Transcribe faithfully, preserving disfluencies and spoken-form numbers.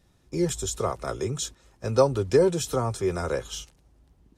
Eerst de straat naar links en dan de derde straat weer naar rechts.